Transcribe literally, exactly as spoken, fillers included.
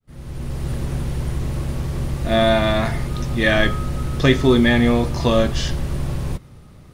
Uh, yeah, I play fully manual, clutch.